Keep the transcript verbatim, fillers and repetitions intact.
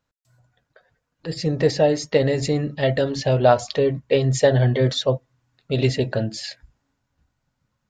The synthesized tennessine atoms have lasted tens and hundreds of milliseconds.